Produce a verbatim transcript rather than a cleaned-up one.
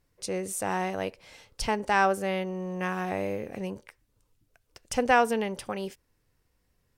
which is uh, like ten thousand, uh, I think ten thousand twenty